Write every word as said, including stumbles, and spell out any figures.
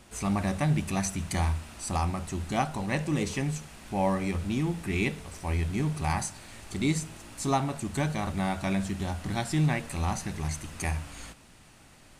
Selamat datang di kelas tiga. Selamat juga, congratulations for your new grade, for your new class. Jadi selamat juga karena kalian sudah berhasil naik kelas ke kelas tiga.